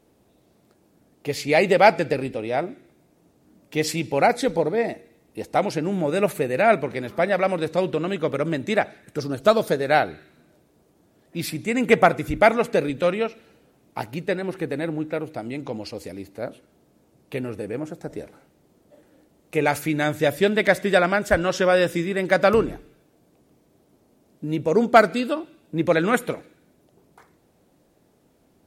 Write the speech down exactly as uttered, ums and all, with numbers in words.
que si hay debate territorial, que si por H o por B, y estamos en un modelo federal, porque en España hablamos de Estado autonómico, pero es mentira, esto es un Estado federal. Y si tienen que participar los territorios, aquí tenemos que tener muy claros también como socialistas que nos debemos a esta tierra. Que la financiación de Castilla-La Mancha no se va a decidir en Cataluña, ni por un partido ni por el nuestro.